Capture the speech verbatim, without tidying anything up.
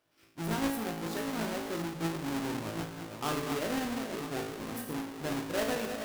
Znamo se na početku na nekoj ljudi ljudima, ali vjerujem da nas prevari